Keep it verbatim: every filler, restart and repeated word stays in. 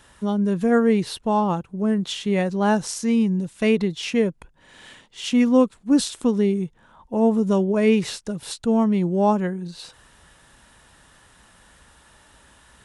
On the very spot whence she had last seen the fated ship, she looked wistfully over the waste of stormy waters.